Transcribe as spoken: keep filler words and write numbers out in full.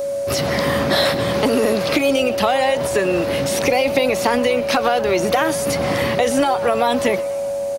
And cleaning toilets and scraping, sanding covered with dust is not romantic.